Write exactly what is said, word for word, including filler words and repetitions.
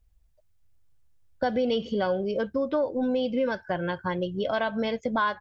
कभी नहीं खिलाऊंगी, और तू तो उम्मीद भी मत करना खाने की। और अब मेरे से बात